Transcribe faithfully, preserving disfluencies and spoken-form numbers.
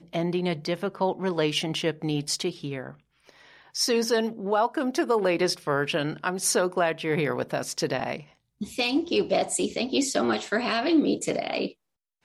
ending a difficult relationship needs to hear. Susan, welcome to the latest version. I'm so glad you're here with us today. Thank you, Betsy. Thank you so much for having me today.